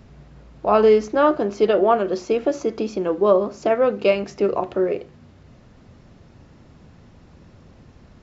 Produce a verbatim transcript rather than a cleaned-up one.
while it is now considered one of the safest cities in the world several gangs still operate